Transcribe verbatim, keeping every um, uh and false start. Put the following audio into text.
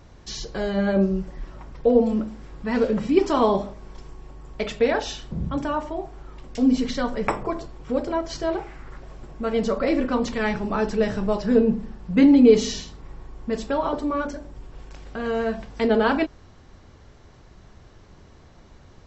Um, om, we hebben een viertal experts aan tafel, om die zichzelf even kort voor te laten stellen. Waarin ze ook even de kans krijgen om uit te leggen wat hun binding is met spelautomaten. Uh, en daarna wil